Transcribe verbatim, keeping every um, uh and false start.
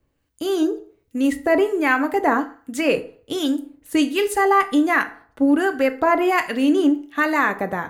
ᱤᱧ ᱱᱤᱥᱛᱟᱹᱨᱤᱧ ᱧᱟᱢ ᱟᱠᱟᱫᱟ ᱡᱮ ᱤᱧ ᱥᱤᱜᱤᱞ ᱥᱟᱞᱟᱜ ᱤᱧᱟᱹᱜ ᱯᱩᱨᱟᱹ ᱵᱮᱯᱟᱨ ᱨᱮᱭᱟᱜ ᱨᱤᱱᱤᱧ ᱦᱟᱞᱟ ᱟᱠᱟᱫᱟ ᱾